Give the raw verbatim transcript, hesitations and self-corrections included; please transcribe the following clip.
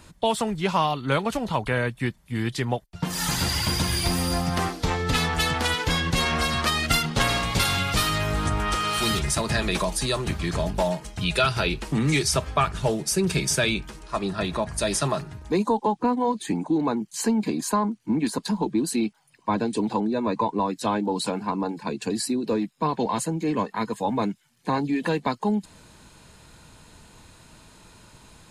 播送以下兩個鐘頭嘅粵語節目。歡迎收聽美國之音粵語廣播。而家係五月十八號星期四，下面係國際新聞。美國國家安全顧問星期三五月十七號表示，拜登總統因為國內債務上限問題取消對巴布亞新幾內亞嘅訪問，但預計白宮